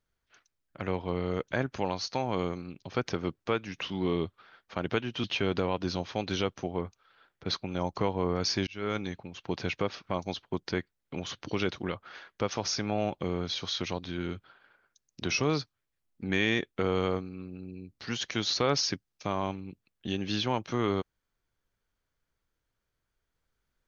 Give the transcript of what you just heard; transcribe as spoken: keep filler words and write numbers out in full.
Alors euh, elle, pour l'instant, euh, en fait, elle veut pas du tout. euh, Enfin, elle est pas du tout que d'avoir des enfants déjà pour euh, parce qu'on est encore euh, assez jeune et qu'on se protège pas. Enfin, qu'on se protège, on se projette. Oula, pas forcément euh, sur ce genre de de choses. Mais euh, plus que ça, c'est. Enfin, il y a une vision un peu. euh,